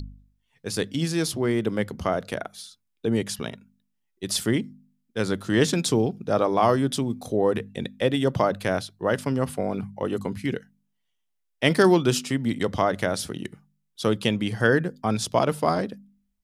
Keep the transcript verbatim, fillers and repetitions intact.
It's the easiest way to make a podcast. Let me explain. It's free. There's a creation tool that allows you to record and edit your podcast right from your phone or your computer. Anchor will distribute your podcast for you, so it can be heard on Spotify,